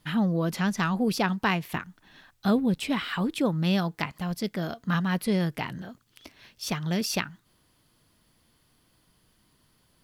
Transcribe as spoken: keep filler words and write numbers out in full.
然后我常常互相拜访，而我却好久没有感到这个妈妈罪恶感了。想了想，